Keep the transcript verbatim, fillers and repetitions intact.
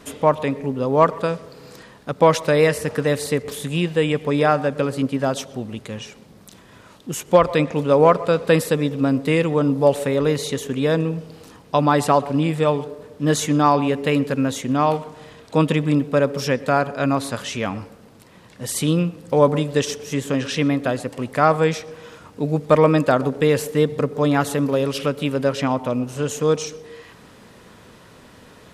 Sporting Clube da Horta, aposta essa que deve ser prosseguida e apoiada pelas entidades públicas. O Sporting Clube da Horta tem sabido manter o handball faialense e açoriano ao mais alto nível, nacional e até internacional, contribuindo para projetar a nossa região. Assim, ao abrigo das disposições regimentais aplicáveis, o Grupo Parlamentar do P S D propõe à Assembleia Legislativa da Região Autónoma dos Açores